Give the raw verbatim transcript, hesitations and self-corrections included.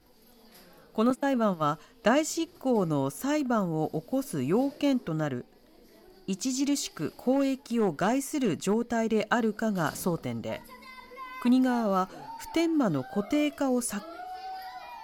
この裁判は代執行の裁判を起こす要件となる著しく公益を害する状態であるかが争点で、国側は普天間の固定化を